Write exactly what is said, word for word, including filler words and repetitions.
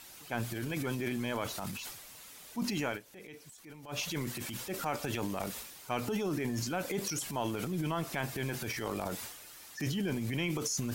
kentlerine gönderilmeye başlanmıştı. Bu ticarette Etrüsklerin başlıca müttefiki de Kartacalılardı. Kartacalı denizciler Etrüsk mallarını Yunan kentlerine taşıyorlardı. Sicilya'nın güneybatısında